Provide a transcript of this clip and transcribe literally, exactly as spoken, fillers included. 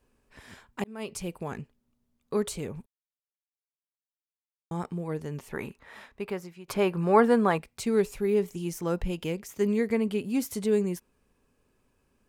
I might take one or two. Not more than three. Because if you take more than like two or three of these low pay gigs, then you're going to get used to doing these